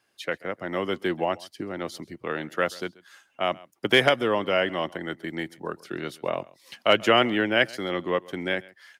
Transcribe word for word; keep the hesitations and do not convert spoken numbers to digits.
check it up. I know that they want to. I know some people are interested, um, but they have their own Diagnolon thing that they need to work through as well. Uh, John, you're next, and then I'll go up to Nick.